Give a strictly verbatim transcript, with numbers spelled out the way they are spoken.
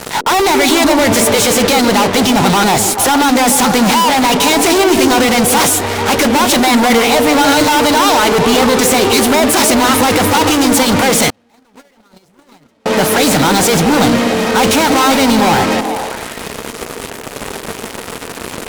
I'll never hear the word suspicious again without thinking of Among Us. Someone does something bad and I can't say anything other than sus. I could watch a man murder everyone I love and all I would be able to say is red sus and laugh like a fucking insane person. The phrase Among Us is ruined. I can't lie anymore.